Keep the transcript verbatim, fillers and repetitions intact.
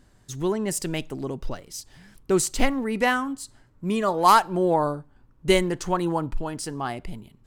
his willingness to make the little plays. Those ten rebounds mean a lot more than the twenty-one points, in my opinion.